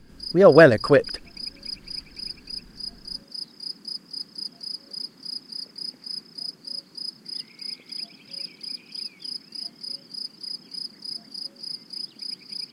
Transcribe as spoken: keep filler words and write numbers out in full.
We are well equipped.